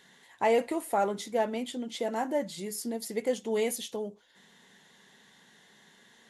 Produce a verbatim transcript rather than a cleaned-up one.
Aí é o que eu falo, antigamente não tinha nada disso, né? Você vê que as doenças estão